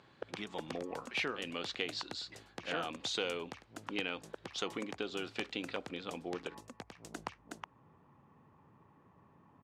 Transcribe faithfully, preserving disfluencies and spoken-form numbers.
give them more. Sure. In most cases. Sure. Um, so, you know, so if we can get those other fifteen companies on board that are